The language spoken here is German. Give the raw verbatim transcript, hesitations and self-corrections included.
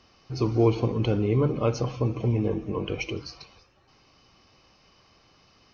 sowohl von Unternehmen als auch von Prominenten unterstützt.